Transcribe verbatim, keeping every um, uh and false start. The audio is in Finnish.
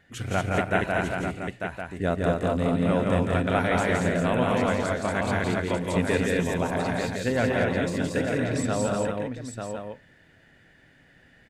yksi räppitähti. Ja tota niin, me oltiin aika läheisiä. Se on ollut kahdeksan viikkoa. Siinä tietysti on läheisiä. Sen jälkeen tekemisissä on.